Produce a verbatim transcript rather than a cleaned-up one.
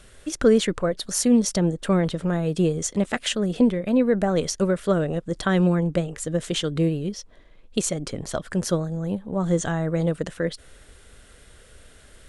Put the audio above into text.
These police reports will soon stem the torrent of my ideas and effectually hinder any rebellious overflowing of the time-worn banks of official duties, he said to himself consolingly, while his eye ran over the first